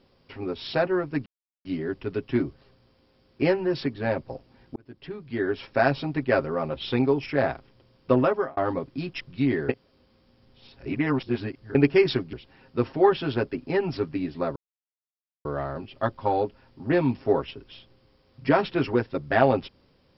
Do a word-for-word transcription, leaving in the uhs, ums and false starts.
from the center of the gear to the tooth. In this example, with the two gears fastened together on a single shaft, the lever arm of each gear, in the case of gears, the forces at the ends of these lever arms are called rim forces. Just as with the balance